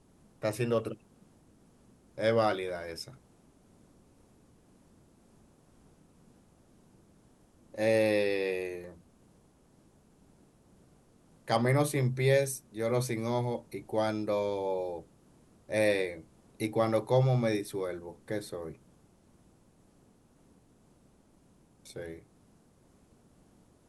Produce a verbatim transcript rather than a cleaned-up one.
Está haciendo otra. Es válida esa. Eh, camino sin pies, lloro sin ojos y cuando, eh, y cuando como me disuelvo. ¿Qué soy? Sí.